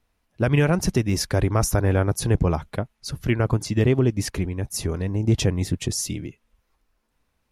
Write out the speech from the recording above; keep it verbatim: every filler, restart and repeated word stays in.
La minoranza tedesca rimasta nella nazione polacca soffrì una considerevole discriminazione nei decenni successivi.